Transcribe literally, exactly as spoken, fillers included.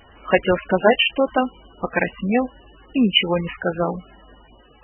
Хотел сказать что-то, покраснел и ничего не сказал.